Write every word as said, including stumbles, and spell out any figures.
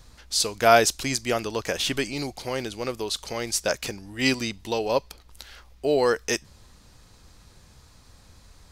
So guys, please be on the lookout. Shiba Inu coin is one of those coins that can really blow up, or it